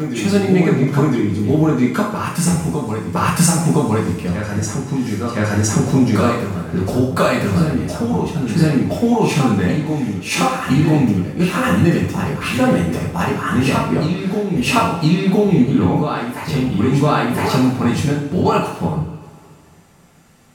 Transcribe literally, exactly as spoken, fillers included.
최선희님께 부탁드리죠. 뭐 보내드릴까? 마트 상품권 보내드릴게요. 마트 상품권 보내드릴게요. 제가 가진 상품주가 제가 가진 상품주가 고가에 들어가는 콩으로 오셨는데 최선희님 콩으로 오셨는데 샵 일공육 이거 다 안내 멘트예요. 필요한 멘트 말이 많으시고요. 샵 일공육일로 이름과 아이디 다시 한번 보내주시면 모바일 쿠폰